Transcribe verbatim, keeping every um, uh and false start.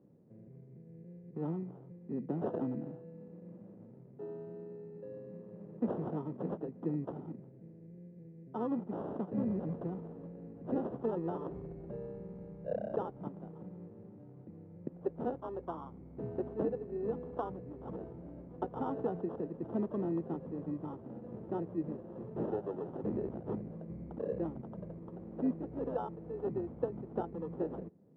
Love your best enemy. This is all just a game time. All of this suffering and death, just for love. God Hunter. The put on the bomb. The spirit of the young father is coming. A process is that the chemical manufacturer is impossible. Gotta see this. Done. You should put it off to the state to stop an obsession.